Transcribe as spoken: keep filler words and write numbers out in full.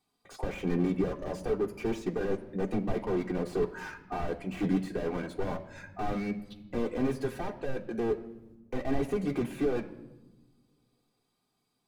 Next question, and maybe I'll, I'll start with Kirsty, but I, and I think, Michael, you can also uh, contribute to that one as well. Um, and, and it's the fact that, the, and I think you can feel it